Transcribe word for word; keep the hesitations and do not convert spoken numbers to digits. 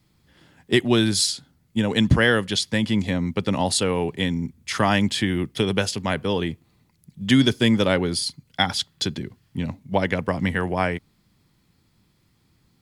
it was, you know, in prayer of just thanking him, but then also in trying to, to the best of my ability, do the thing that I was asked to do. You know, why God brought me here, why